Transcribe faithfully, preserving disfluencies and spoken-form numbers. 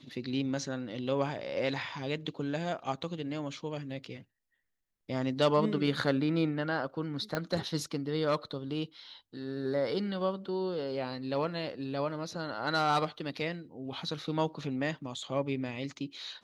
في جليم مثلا، اللي هو الحاجات دي كلها اعتقد ان هي مشهورة هناك يعني. يعني ده برضه امم. بيخليني ان انا اكون مستمتع في اسكندرية اكتر. ليه؟ لان برضه يعني لو انا لو انا مثلا انا رحت مكان وحصل فيه موقف ما مع اصحابي مع عيلتي،